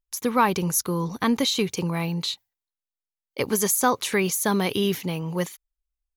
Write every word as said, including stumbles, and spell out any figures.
the riding school and the shooting range. It was a sultry summer evening with